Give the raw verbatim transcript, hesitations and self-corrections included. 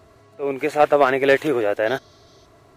तो उनके साथ अब आने के लिए ठीक हो जाता है ना।